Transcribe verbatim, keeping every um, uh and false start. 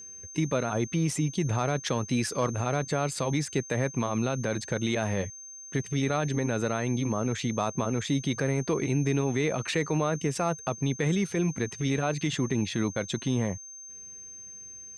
व्यक्ति पर आईपीसी की धारा चौंतीस और धारा चार सौ बीस के तहत मामला दर्ज कर लिया है। पृथ्वीराज में नजर आएंगी मानुषी। बात मानुषी की करें तो इन दिनों वे अक्षय कुमार के साथ अपनी पहली फिल्म पृथ्वीराज की शूटिंग शुरू कर चुकी हैं।